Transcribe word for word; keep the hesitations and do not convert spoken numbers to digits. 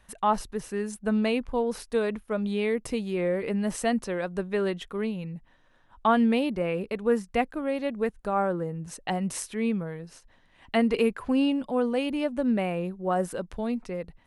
auspices, the maypole stood from year to year in the center of the village green. On May Day it was decorated with garlands and streamers, and a queen or lady of the May was appointed.